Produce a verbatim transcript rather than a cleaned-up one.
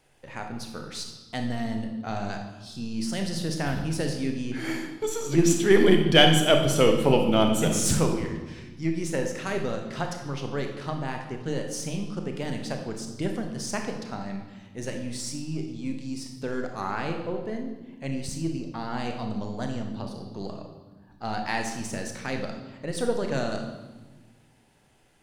It happens first. And then uh, he slams his fist down. He says, Yugi... This is an Yugi, extremely dense episode full of nonsense. It's so weird. Yugi says, Kaiba, cut to commercial break, come back. They play that same clip again, except what's different the second time is that you see Yugi's third eye open, and you see the eye on the Millennium Puzzle glow uh, as he says Kaiba. And it's sort of like a...